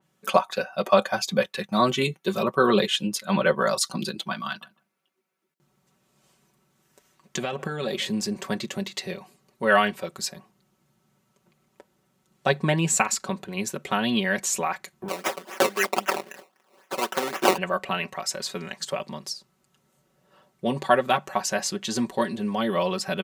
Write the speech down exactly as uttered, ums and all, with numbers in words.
Clockta, a podcast about technology, developer relations, and whatever else comes into my mind. Developer relations in twenty twenty-two, where I'm focusing. Like many SaaS companies, the planning year at Slack runs end of our planning process for the next twelve months. One part of that process, which is important in my role as head of